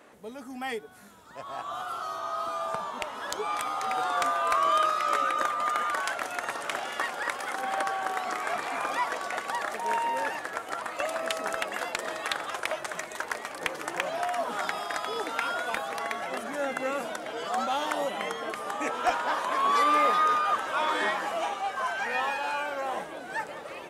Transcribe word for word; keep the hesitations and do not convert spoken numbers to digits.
But look who made it.